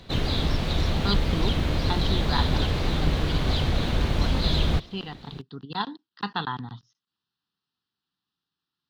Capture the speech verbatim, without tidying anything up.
El club ha jugat a les categories de Segona i Tercera Territorial catalanes.